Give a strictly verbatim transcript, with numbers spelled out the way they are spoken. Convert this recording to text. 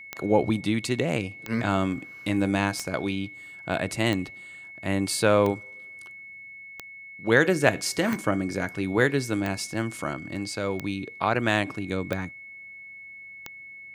what we do today mm-hmm. um, in the Mass that we uh, attend. And so where does that stem from exactly? Where does the Mass stem from? And so we automatically go back